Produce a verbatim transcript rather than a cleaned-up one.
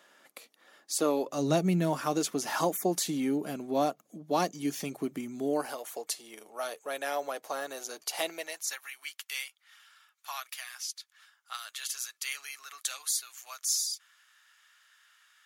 So uh, let me know how this was helpful to you and what what you think would be more helpful to you. Right right now, my plan is a ten minutes every weekday podcast, uh, just as a daily little dose of what's